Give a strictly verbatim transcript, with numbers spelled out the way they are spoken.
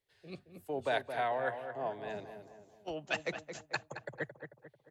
Fullback power. Oh man. Fullback power.